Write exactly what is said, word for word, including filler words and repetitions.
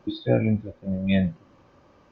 industria del entretenimiento